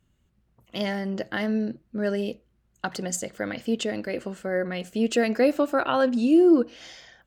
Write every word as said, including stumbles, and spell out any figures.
And I'm really optimistic for my future and grateful for my future and grateful for all of you